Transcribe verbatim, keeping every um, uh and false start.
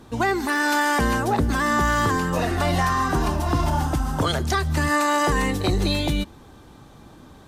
Wema, wema, wema, unataka nini?